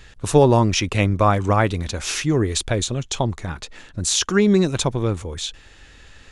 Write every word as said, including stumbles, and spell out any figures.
Before long she came by riding at a furious pace on a tomcat and screaming at the top of her voice.